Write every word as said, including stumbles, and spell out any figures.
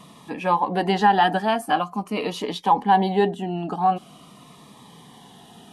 Genre, bah déjà l'adresse, alors quand t'es, j'étais en plein milieu d'une grande